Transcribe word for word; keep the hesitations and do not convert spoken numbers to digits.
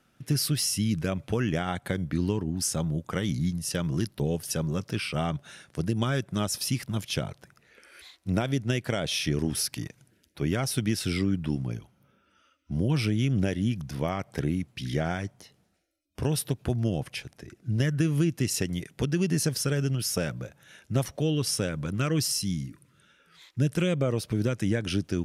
сусідам, полякам, білорусам, українцям, литовцям, латишам. Вони мають нас всіх навчати. Навіть найкращі русські. То я собі сиджу і думаю, може їм на рік, два, три, п'ять просто помовчати, не дивитися, ні, подивитися всередину себе, навколо себе, на Росію. Не треба розповідати, як жити